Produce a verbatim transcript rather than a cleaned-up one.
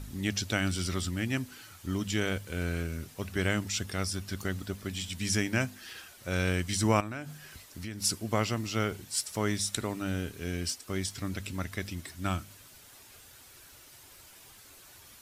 nie czytają ze zrozumieniem. Ludzie odbierają przekazy tylko, jakby to powiedzieć, wizyjne, wizualne, więc uważam, że z twojej strony, z twojej strony taki marketing na